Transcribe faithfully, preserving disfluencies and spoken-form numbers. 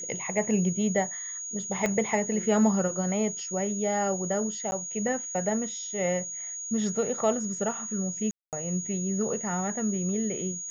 الحاجات الجديدة. مش بحب الحاجات اللي فيها مهرجانات شوية ودوشة وكده، فده مش مش ذوقي خالص بصراحة في الموسيقى. انتي ذوقك عامة بيميل لإيه؟